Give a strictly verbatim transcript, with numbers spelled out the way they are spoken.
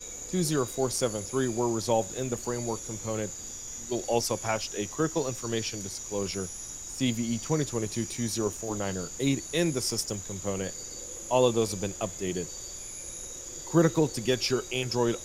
two zero four seven three were resolved in the framework component. Google also patched a critical information disclosure, C V E twenty twenty-two dash two zero four nine eight, in the system component. All of those have been updated. Critical to get your Android